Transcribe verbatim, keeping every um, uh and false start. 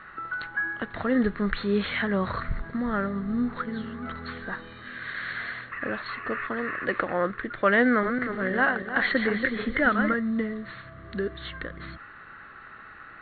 Problème de pompier. Alors, comment allons-nous résoudre ça? Alors, c'est quoi le problème? D'accord, on n'a plus de problème. Donc, voilà, achat d'électricité à Manès de Super ici.